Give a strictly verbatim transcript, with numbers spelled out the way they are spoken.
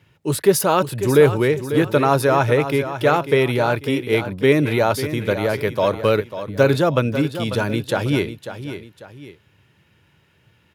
اس کے ساتھ جڑے ہوئے یہ تنازعہ ہے کہ کیا پیریار کی ایک بین ریاستی دریا کے طور پر درجہ بندی کی جانی چاہیے۔